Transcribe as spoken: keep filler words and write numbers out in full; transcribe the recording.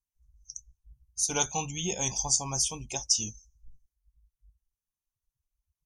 Cela conduit à une transformation du quartier.